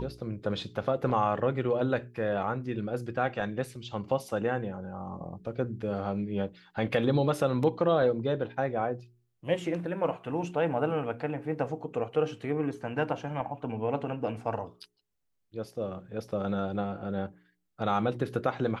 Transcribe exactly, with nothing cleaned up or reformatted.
يا اسطى انت مش اتفقت مع الراجل وقال لك آه، عندي المقاس بتاعك؟ يعني لسه مش هنفصل يعني يعني اعتقد آه، هن يعني هنكلمه مثلا بكره يقوم جايب الحاجه عادي. ماشي، انت ليه ما رحتلوش؟ طيب ما ده اللي انا بتكلم فيه، انت المفروض كنت رحت له عشان تجيب الاستندات عشان احنا نحط الموبايلات ونبدا نفرغ. يا اسطى يا اسطى انا انا انا انا عملت افتتاح